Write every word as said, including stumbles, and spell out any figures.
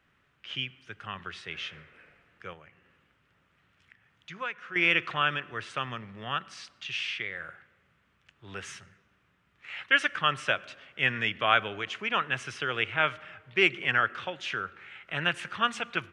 Keep the conversation going. Do I create a climate where someone wants to share? Listen. There's a concept in the Bible which we don't necessarily have big in our culture, and that's the concept of